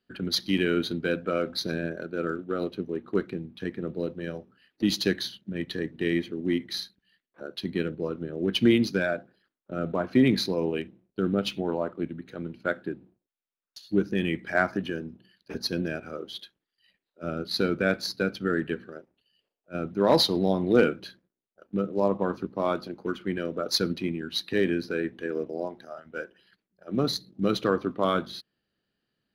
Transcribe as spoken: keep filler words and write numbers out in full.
to mosquitoes and bed bugs uh, that are relatively quick in taking a blood meal. These ticks may take days or weeks uh, to get a blood meal, which means that uh, by feeding slowly, they're much more likely to become infected with any pathogen that's in that host. Uh, so that's that's very different. Uh, they're also long-lived. A lot of arthropods, and of course we know about seventeen-year cicadas, they, they live a long time, but uh, most, most arthropods